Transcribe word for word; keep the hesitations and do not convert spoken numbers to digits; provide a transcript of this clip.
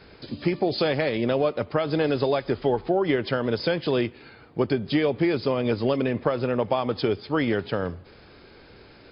People say, hey, you know what, a president is elected for a four-year term, and essentially what the G O P is doing is limiting President Obama to a three-year term.